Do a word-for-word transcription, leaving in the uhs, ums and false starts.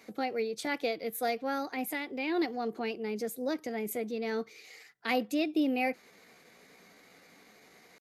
The point where you check it, it's like, well, I sat down at one point and I just looked and I said, you know, I did the American